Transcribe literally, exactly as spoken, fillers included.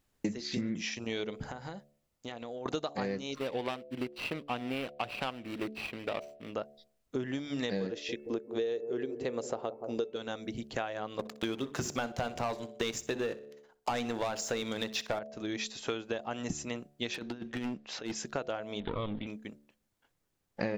istediğini Şimdi, düşünüyorum. Yani orada da evet. anneyle olan iletişim anneyi aşan bir iletişimdi aslında. Ölümle evet. barışıklık ve ölüm teması hakkında dönen bir hikaye anlatılıyordu. Kısmen Ten Thousand Days'te de aynı varsayım öne çıkartılıyor. İşte sözde annesinin yaşadığı gün sayısı kadar mıydı? on bin gün. Evet.